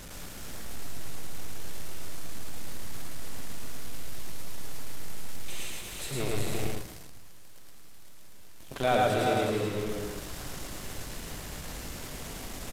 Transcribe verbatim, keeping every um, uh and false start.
Sí. Claro, sí, sí, sí.